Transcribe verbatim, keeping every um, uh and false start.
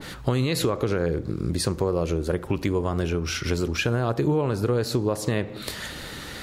Oni nie sú akože, by som povedal, že zrekultivované, že už že zrušené, ale tie uholné zdroje sú vlastne